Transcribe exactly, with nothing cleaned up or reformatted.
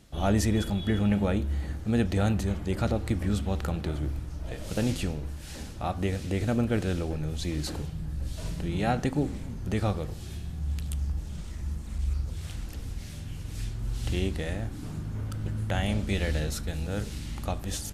आधी series complete होने को आई तो मैं जब ध्यान देखा तो आपके व्यूज़ बहुत कम थे उसमें, पता नहीं क्यों आप देख देखना बंद कर दिया लोगों ने उस सीरीज़ को। तो यार देखो, देखा करो, ठीक है। टाइम पीरियड है इसके अंदर काफ़ी